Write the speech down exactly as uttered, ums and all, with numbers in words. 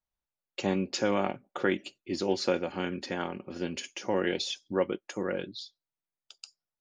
Cantua Creek is also the hometown of the notorious Robert Torres.